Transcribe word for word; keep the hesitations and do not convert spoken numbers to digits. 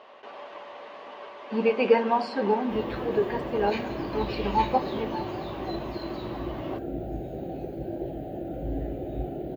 Il est également second du Tour de Castellón dont il remporte l'étape.